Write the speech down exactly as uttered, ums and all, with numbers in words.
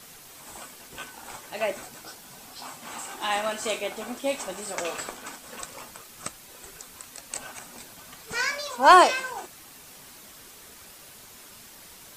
I got, I want to say I got different cakes, but these are old. Mommy, what?